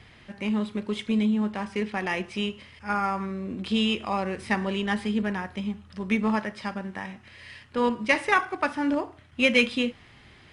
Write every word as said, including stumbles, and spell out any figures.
करते हैं उसमें कुछ भी नहीं होता, सिर्फ इलायची, घी और सेमोलिना से ही बनाते हैं, वो भी बहुत अच्छा बनता है। तो जैसे आपको पसंद हो। ये देखिए